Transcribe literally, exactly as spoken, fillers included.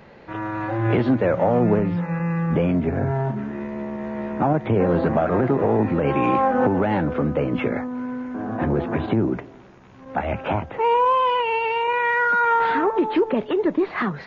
Isn't there always danger? Our tale is about a little old lady who ran from danger and was pursued by a cat. How did you get into this house?